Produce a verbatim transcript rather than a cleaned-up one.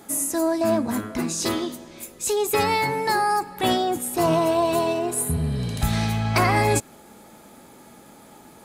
それ私自然のプリンセス